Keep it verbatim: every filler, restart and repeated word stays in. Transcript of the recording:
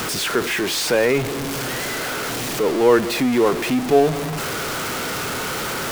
the scriptures say, but Lord, to your people,